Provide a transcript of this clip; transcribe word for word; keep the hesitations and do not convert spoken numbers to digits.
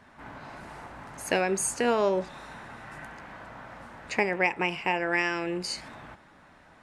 So I'm still trying to wrap my head around